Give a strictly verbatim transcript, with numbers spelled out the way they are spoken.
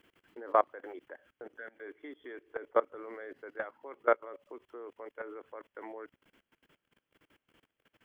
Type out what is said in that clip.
ne va permite. Suntem deschiși, este, toată lumea este de acord, dar v-am spus, contează foarte mult